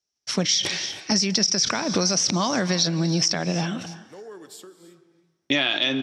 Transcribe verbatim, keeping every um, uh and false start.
which, as you just described, was a smaller vision when you started out. Yeah, and